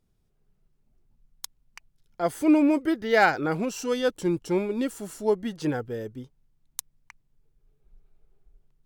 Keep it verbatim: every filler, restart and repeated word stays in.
Afunumu bi deɛ a n'ahosuo yɛ tuntum ne fufuo bi gyina baabi.